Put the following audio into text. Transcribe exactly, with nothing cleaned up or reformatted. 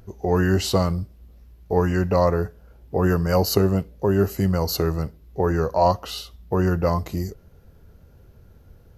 or your son, or your daughter, or your male servant, or your female servant, or your ox, or your donkey,